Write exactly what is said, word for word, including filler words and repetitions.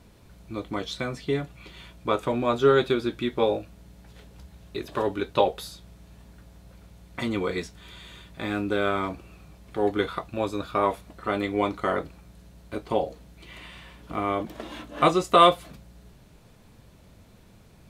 not much sense here. But for majority of the people it's probably tops anyways, and uh, probably more than half running one card at all. Um, other stuff,